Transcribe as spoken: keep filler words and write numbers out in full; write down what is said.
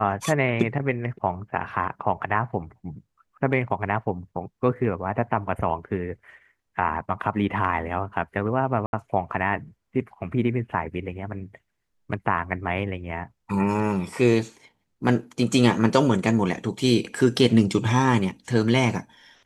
อ่าถ้าในถ้าเป็นของสาขาของคณะผมผมถ้าเป็นของคณะผมผมก็คือแบบว่าถ้าต่ำกว่าสองคืออ่าบังคับรีไทร์แล้วครับจะรู้ว่าแบบว่าของคณะที่ของพี่ที่เป็นสายวิทย์อะไรเงี้ยมันมันต่างกันไหมอะไรเงี้ยอ่าคือมันจริงๆอ่ะมันต้องเหมือนกันหมดแหละทุกที่คือเกรดหนึ่งจุดห้าเนี่ยเทอมแรกอ่ะ